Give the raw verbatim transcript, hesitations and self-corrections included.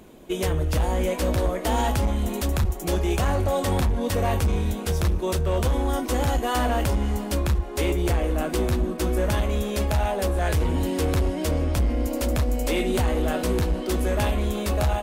Llama jaya que mordaji, mudigal todo un putraji, sun cortolo am jagaraji. Baby I love you, tutrani kalazagi. Baby I love you, tutrani.